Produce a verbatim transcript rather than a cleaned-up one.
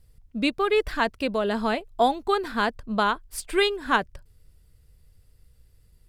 বিপরীত হাতকে বলা হয় অঙ্কন হাত বা স্ট্রিং হাত।